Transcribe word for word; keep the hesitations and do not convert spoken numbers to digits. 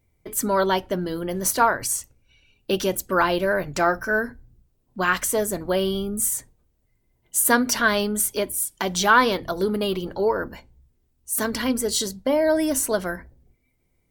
It's more like the moon and the stars. It gets brighter and darker, waxes and wanes. Sometimes it's a giant illuminating orb. Sometimes it's just barely a sliver.